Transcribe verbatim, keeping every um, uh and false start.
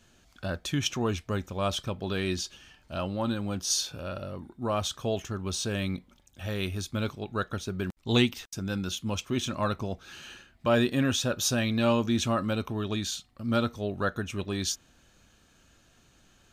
uh, two stories break the last couple days. Uh, one in which uh, Ross Coulter was saying, hey, his medical records have been leaked. And then this most recent article by The Intercept saying, no, these aren't medical release, medical records released.